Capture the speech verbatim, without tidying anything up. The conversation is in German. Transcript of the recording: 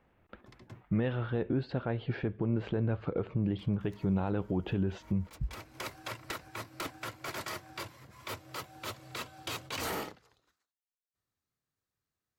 Mehrere österreichische Bundesländer veröffentlichen regionale rote Listen.